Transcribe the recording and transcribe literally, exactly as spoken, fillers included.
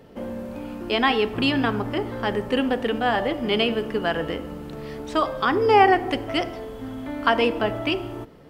ஏன்னா எப்படியும் நமக்கு அது திரும்ப திரும்ப அது நினைவுக்கு வருது. ஸோ அந்நேரத்துக்கு அதை பற்றி